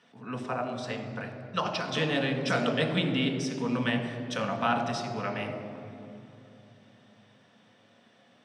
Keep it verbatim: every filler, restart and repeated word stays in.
lo faranno sempre. No, certo. Genere, certo. E quindi, secondo me, c'è una parte sicuramente